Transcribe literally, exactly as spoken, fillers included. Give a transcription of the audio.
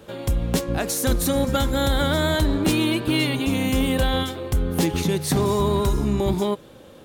عکس تو بغل میگیرم، فکر تو محال